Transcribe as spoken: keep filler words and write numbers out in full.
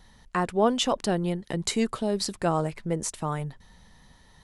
Add one chopped onion and two cloves of garlic minced fine.